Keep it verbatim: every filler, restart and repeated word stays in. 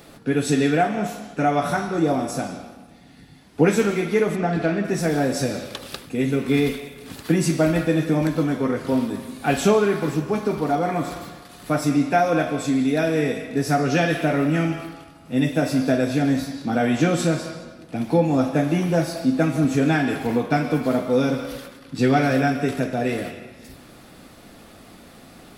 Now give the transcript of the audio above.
pero celebramos trabajando y avanzando. Por eso lo que quiero fundamentalmente es agradecer, que es lo que principalmente en este momento me corresponde. Al Sodre, por supuesto, por habernos facilitado la posibilidad de desarrollar esta reunión en estas instalaciones maravillosas, tan cómodas, tan lindas y tan funcionales, por lo tanto, para poder llevar adelante esta tarea.